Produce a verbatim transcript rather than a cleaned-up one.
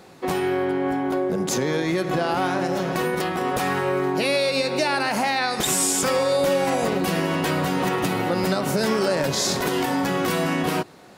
until you die. Hey, you gotta have soul, but nothing less.